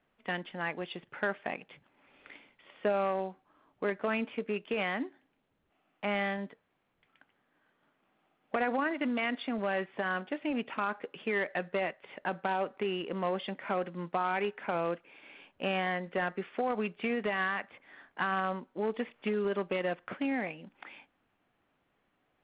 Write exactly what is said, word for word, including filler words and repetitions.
done tonight, which is perfect. So we're going to begin. And what I wanted to mention was um, just maybe talk here a bit about the emotion code and body code. And uh, before we do that, um, we'll just do a little bit of clearing.